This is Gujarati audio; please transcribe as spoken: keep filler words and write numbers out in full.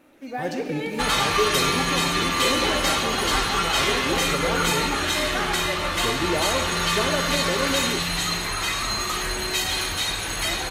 આજે પીટીના સાથે જલ્દી આવ, ચાલ આપણે ઘરે લઈએ.